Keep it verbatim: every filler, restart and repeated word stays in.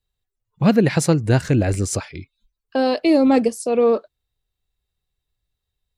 وهذا اللي حصل داخل العزل الصحي. آه إيه ما قصروا.